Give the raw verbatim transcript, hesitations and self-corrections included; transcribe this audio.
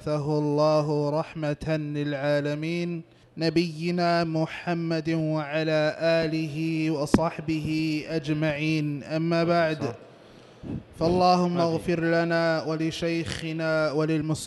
بعثه الله رحمة للعالمين نبينا محمد وعلى آله وصحبه أجمعين. أما بعد، فاللهم اغفر لنا ولشيخنا وللمسلمين